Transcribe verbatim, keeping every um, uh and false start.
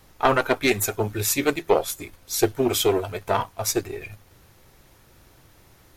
Ha una capienza complessiva di posti, seppur solo la metà a sedere.